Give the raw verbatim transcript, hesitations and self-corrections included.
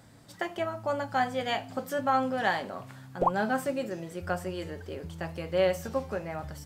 着丈はこんな感じで骨盤ぐらいのあの長すぎず短すぎずっていう着丈ですごくね私